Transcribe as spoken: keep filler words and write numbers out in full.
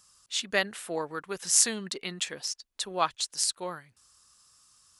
She bent forward with assumed interest to watch the scoring.